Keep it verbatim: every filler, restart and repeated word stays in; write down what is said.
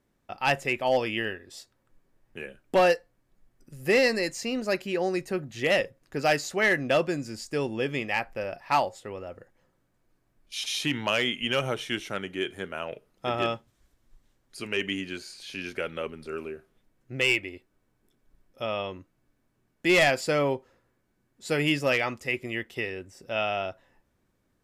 I take all of yours. Yeah. But then it seems like he only took Jed. Because I swear Nubbins is still living at the house or whatever. She might. You know how she was trying to get him out? Uh-huh. Get, so maybe he just she just got Nubbins earlier. Maybe. Um, but yeah, so, so he's like, I'm taking your kids. Uh,